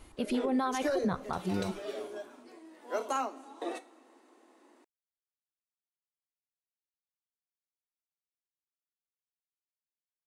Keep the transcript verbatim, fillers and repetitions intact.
If you were not, I could not love you.